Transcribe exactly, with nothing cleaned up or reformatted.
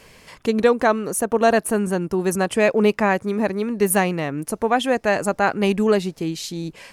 Kingdom Come se podle recenzentů vyznačuje unikátním herním designem. Co považujete za ta nejdůležitější